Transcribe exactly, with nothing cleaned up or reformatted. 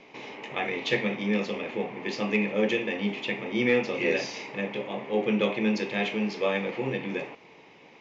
I may check my emails on my phone. If it's something urgent, I need to check my emails, I'll yes. do that. And I have to open documents, attachments via my phone, I do that.